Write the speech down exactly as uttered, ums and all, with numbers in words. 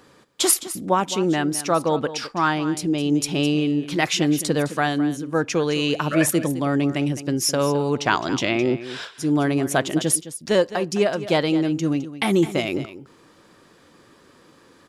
Just, just watching them struggle, but trying to maintain connections to their friends virtually. Obviously, the learning thing has been so challenging, Zoom learning and such, and just the idea of getting them doing anything